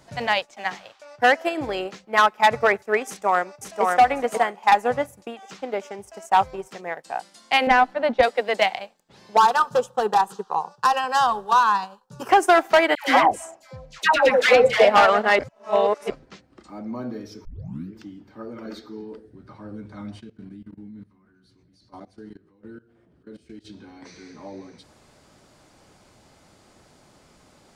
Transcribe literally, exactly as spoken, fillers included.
tonight tonight. Hurricane Lee, now a Category three storm, storm, is starting to send hazardous beach conditions to Southeast America. And now for the joke of the day. Why don't fish play basketball? I don't know. Why? Because they're afraid of nets. Have a great day, Heartland High School. On Monday, September eighteenth, Heartland High School with the Heartland Township and League of Women Voters will be sponsoring a voter registration drive during all lunch.